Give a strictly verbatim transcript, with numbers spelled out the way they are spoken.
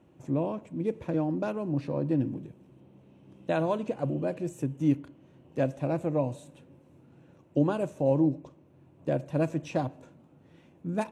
افلاک میگه پیامبر را مشاهده نموده، در حالی که ابوبکر صدیق در طرف راست، عمر فاروق در طرف چپ و